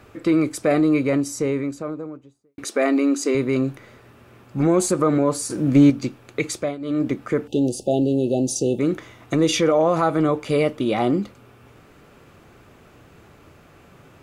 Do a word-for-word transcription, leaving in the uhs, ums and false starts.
Expanding again, saving. Some of them will just say expanding, saving. Most of them will be de expanding, decrypting, expanding again, saving. And they should all have an OK at the end.